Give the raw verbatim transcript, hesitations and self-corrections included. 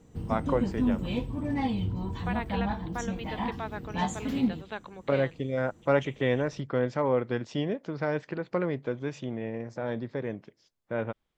Macol se llama. Para que las palomitas, ¿qué pasa con las palomitas? O sea, como Para quedan. que, la- para que queden así con el sabor del cine. Tú sabes que las palomitas de cine saben diferentes. O sea,